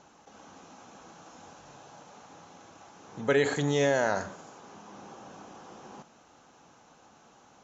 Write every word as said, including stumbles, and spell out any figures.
брехня